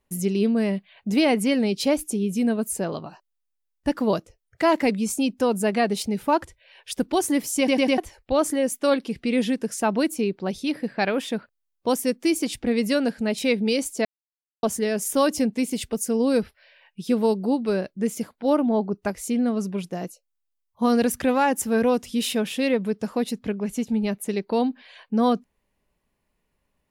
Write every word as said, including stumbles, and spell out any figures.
разделимые, две отдельные части единого целого. Так вот, как объяснить тот загадочный факт, что после всех лет, после стольких пережитых событий, и плохих, и хороших, после тысяч проведенных ночей вместе, после сотен тысяч поцелуев, его губы до сих пор могут так сильно возбуждать? Он раскрывает свой рот еще шире, будто хочет проглотить меня целиком, но